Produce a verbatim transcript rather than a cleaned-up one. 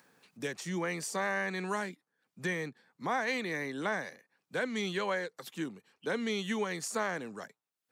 that you ain't signing right, then my auntie ain't lying. That mean your ass, excuse me, that mean you ain't signing right.